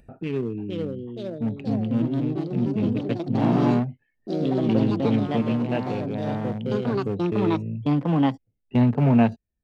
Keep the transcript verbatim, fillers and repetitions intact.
Tienen como unas, tienen como unas, tienen como unas